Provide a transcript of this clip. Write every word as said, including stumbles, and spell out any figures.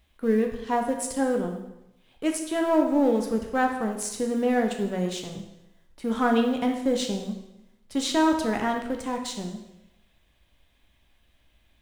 group has its totem, its general rules with reference to the marriage relation, to hunting and fishing, to shelter and protection.